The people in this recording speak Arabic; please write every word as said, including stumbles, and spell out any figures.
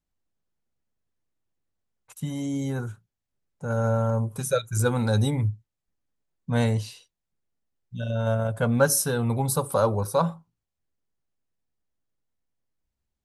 كتير. آه، بتسأل في الزمن القديم. ماشي. آه، كان ممثل نجوم صف أول صح؟